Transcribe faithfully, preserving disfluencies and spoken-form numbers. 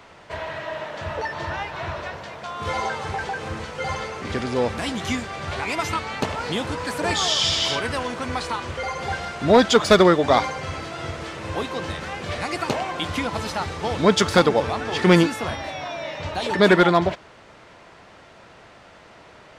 いけるぞ。だいにきゅう投げました。見送ってストライク。これで追い込みました。もう一丁臭いとこ行こうか。追い込んで投げた。いっきゅう外した。もう一丁臭いとこ低めに。低めレベルなんぼ。